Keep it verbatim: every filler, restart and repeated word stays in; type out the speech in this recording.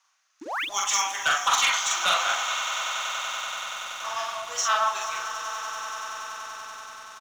Ujung pindah pasti dijungkalkan. Oh, gue sama begitu.